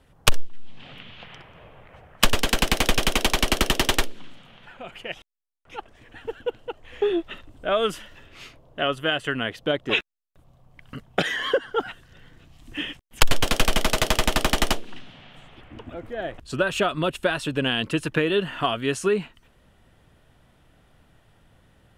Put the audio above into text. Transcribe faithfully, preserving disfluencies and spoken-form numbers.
Okay. That was that was faster than I expected. Okay. So that shot much faster than I anticipated, obviously.